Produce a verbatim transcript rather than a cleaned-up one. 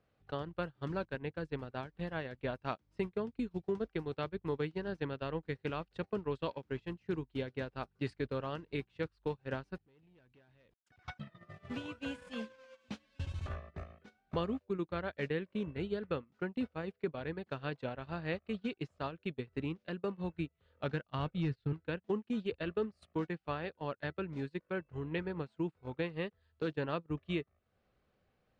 खान पर हमला करने का जिम्मेदार ठहराया गया था। सिंक्योंग की हुकूमत के मुताबिक मुबैना जिम्मेदारों के खिलाफ छप्पन रोजा ऑपरेशन शुरू किया गया था, जिसके दौरान एक शख्स को हिरासत में लिया गया है। बीबीसी मारूफ गुलकारा एडेल की नई एल्बम पच्चीस के बारे में कहा जा रहा है कि ये इस साल की बेहतरीन एल्बम होगी। अगर आप ये सुनकर उनकी ये एल्बम स्पॉटिफाई और एप्पल म्यूजिक पर ढूंढने में मसरूफ हो गए हैं तो जनाब रुकिए,